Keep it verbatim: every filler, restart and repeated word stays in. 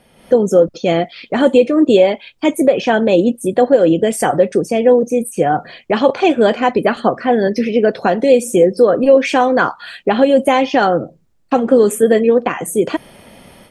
动作片，然后《碟中谍》它基本上每一集都会有一个小的主线任务剧情，然后配合它比较好看的呢，就是这个团队协作又烧脑，然后又加上汤姆克鲁斯的那种打戏，它